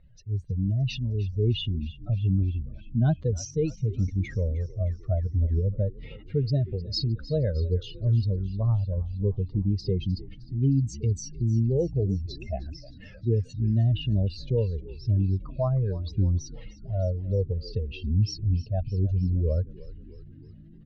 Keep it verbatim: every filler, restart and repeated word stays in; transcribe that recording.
is the nationalization of the media. Not the state taking control of private media, but, for example, Sinclair, which owns a lot of local T V stations, leads its local newscasts with national stories and requires these uh, local stations in the capital region of New York